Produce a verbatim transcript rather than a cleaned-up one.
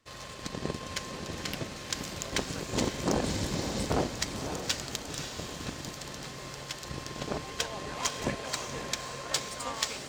Talking.